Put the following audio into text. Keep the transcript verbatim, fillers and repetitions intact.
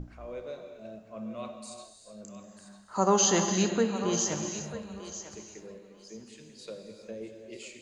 Хорошие клипы песен.